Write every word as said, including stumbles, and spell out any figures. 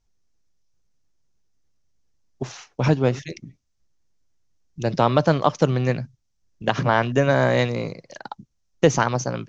اوف، واحد وعشرين. ده انتوا عامة اكتر مننا. ده احنا عندنا يعني تسعة مثلا